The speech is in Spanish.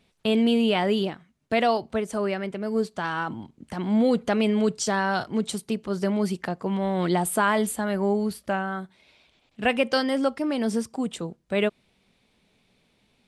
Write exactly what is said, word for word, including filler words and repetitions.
en mi día a día. Pero pues obviamente me gusta ta- mu- también mucha, muchos tipos de música, como la salsa me gusta. Reggaetón es lo que menos escucho, pero